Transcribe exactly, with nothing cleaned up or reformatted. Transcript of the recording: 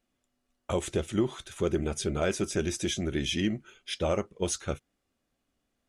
Auf der Flucht vor dem nationalsozialistischen Regime starb Oskar